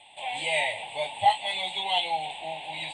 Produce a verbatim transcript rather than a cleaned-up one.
Yeah, but Pac-Man was the one who, who, who used